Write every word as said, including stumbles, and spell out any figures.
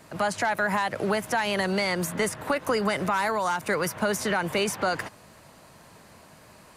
A bus driver had with Diana Mims. This quickly went viral after it was posted on Facebook.